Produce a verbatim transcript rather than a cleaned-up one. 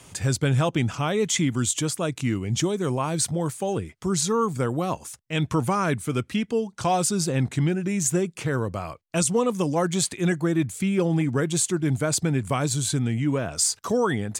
has been helping high achievers just like you enjoy their lives more fully, preserve their wealth, and provide for the people, causes, and communities they care about. As one of the largest integrated fee-only registered investment advisors in the U S, Corient